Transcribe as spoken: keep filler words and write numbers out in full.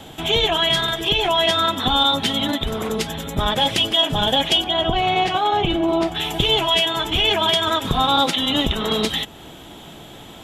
Here I am, here I am, how do you do? Mother finger, mother finger, where are you? Here I am, here I am, how do you do?